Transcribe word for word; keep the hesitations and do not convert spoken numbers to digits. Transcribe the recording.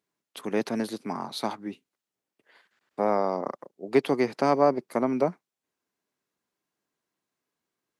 ولقيتها نزلت مع صاحبي. ف... وجيت واجهتها بقى بالكلام ده.